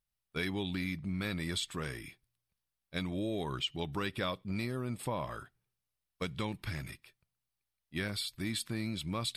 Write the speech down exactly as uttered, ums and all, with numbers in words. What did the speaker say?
They will lead many astray, and wars will break out near and far. But don't panic. Yes, these things must